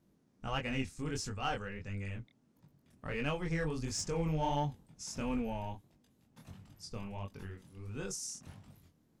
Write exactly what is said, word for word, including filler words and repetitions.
Not like I need food to survive or anything, game. Alright, and over here we'll do stone wall, stone wall, stone wall through this.